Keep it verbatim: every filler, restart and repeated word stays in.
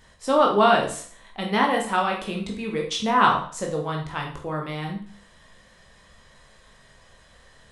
"So it was, and that is how I came to be rich now," said the one-time poor man.